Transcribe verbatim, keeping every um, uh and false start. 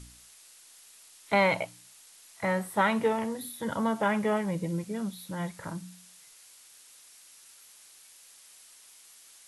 Ee, e, sen görmüşsün ama ben görmedim biliyor musun Erkan?